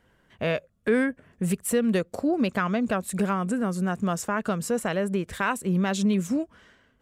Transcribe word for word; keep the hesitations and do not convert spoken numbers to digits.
Euh, eux, victimes de coups, mais quand même, quand tu grandis dans une atmosphère comme ça, ça laisse des traces. Et imaginez-vous